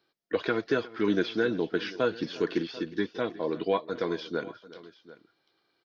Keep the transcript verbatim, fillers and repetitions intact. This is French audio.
Leur caractère plurinational n'empêche pas qu'ils soient qualifiés d'États par le droit international.